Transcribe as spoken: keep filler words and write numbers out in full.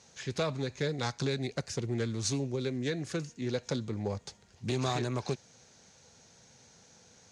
خطابنا كان عقلاني أكثر من اللزوم ولم ينفذ إلى قلب المواطن. بمعنى ما كنت